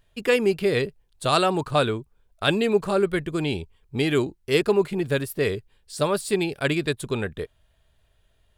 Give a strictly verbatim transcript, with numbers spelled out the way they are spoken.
మీకై మీకే చాలా ముఖాలు, అన్ని ముఖాలు పెట్టుకుని మీరు ఏకముఖిని ధరిస్తే సమస్యని అడిగి తెచ్చుకున్నట్టే.